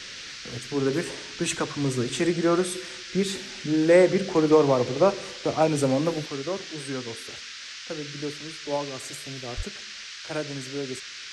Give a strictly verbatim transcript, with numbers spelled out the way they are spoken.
Evet, burada bir dış kapımızla içeri giriyoruz. Bir L bir koridor var burada ve aynı zamanda bu koridor uzuyor dostlar. Tabii biliyorsunuz doğalgaz sistemi de artık Karadeniz bölgesi